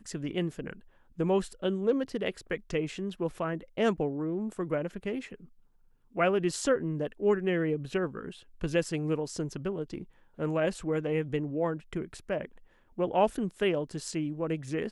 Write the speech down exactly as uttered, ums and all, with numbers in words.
of the infinite, the most unlimited expectations will find ample room for gratification. While it is certain that ordinary observers, possessing little sensibility, unless where they have been warned to expect, will often fail to see what exists